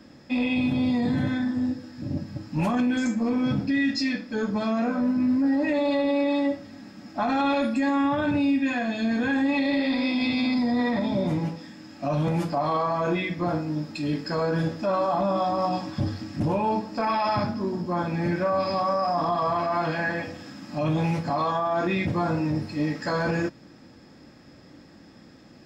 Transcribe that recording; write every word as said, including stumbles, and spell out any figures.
मन बुद्धि चित भरम में अज्ञानी रह रहे हैं, अहंकारी बन के करता भोक्ता तू बन रहा है, अहंकारी बन के कर